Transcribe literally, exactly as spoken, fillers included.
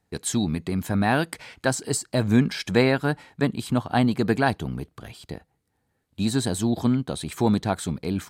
Dazu mit dem Vermerk, dass es erwünscht wäre, wenn ich noch einige Begleitung mitbrächte. Dieses Ersuchen, das ich vormittags um elf